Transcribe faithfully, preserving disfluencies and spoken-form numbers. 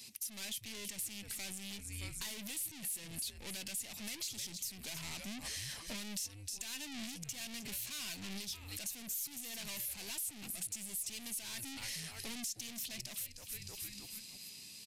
Zum Beispiel, dass sie quasi allwissend sind oder dass sie auch menschliche Züge haben. Und darin liegt ja eine Gefahr, nämlich, dass wir uns zu sehr darauf verlassen, was die Systeme sagen und denen vielleicht auch